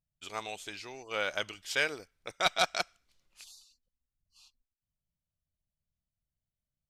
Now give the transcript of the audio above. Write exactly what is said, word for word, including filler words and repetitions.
durant mon séjour euh, à Bruxelles.